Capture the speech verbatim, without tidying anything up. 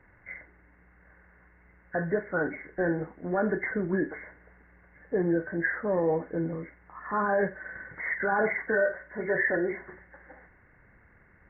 a difference in one to two weeks in your control in those high stratospheric positions